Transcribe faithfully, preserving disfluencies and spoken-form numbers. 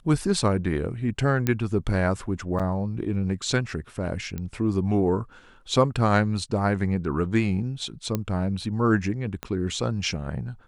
With this idea, he turned into the path which wound in an eccentric fashion through the moor, sometimes diving into ravines, sometimes emerging into clear sunshine.